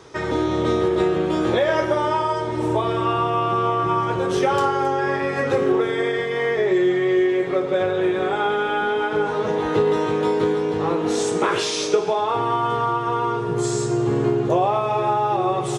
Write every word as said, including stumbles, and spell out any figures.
There comes far to shine the great rebellion and smash the bonds of